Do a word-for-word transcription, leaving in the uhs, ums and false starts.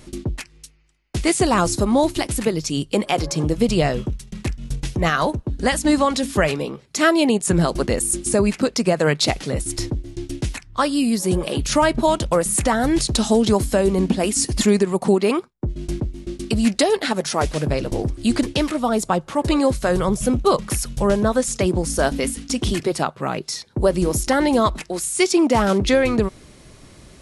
This allows for more flexibility in editing the video. Now, let's move on to framing. Tanya needs some help with this, so we've put together a checklist. Are you using a tripod or a stand to hold your phone in place through the recording? If you don't have a tripod available, you can improvise by propping your phone on some books or another stable surface to keep it upright. Whether you're standing up or sitting down during the